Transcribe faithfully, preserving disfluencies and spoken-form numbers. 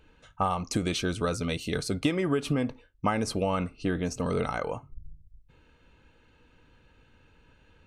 um, to this year's resume here. So give me Richmond minus one here against Northern Iowa.